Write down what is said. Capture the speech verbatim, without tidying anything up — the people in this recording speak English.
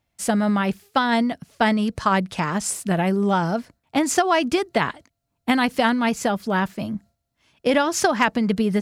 some of my fun, funny podcasts that I love. And so I did that, and I found myself laughing. It also happened to be the